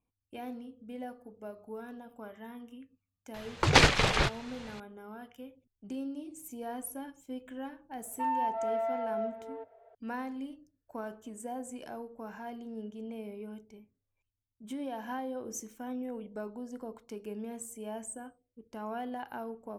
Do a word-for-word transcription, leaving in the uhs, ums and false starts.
yaani bila kubaguana kwa rangi, taifa, wanaume na wanawake, dini, siasa, fikra, asili ya taifa la mtu, mali, kwa kizazi au kwa hali nyingine yoyote. Juu ya hayo usifanywe ubaguzi kwa kutegemea siasa, utawala au kwa